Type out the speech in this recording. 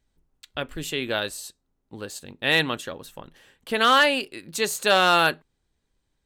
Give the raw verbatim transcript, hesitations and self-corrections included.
I appreciate you guys listening. And Montreal was fun. Can I just, uh...